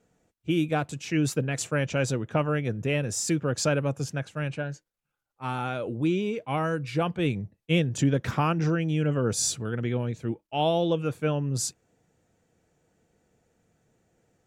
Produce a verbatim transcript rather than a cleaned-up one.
He got to choose the next franchise that we're covering, and Dan is super excited about this next franchise. Uh, we are jumping into the Conjuring universe. We're going to be going through all of the films